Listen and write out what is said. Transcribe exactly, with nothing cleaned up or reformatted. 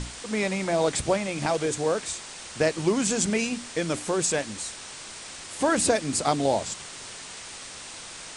Send me an email explaining how this works that loses me in the first sentence. First sentence, I'm lost.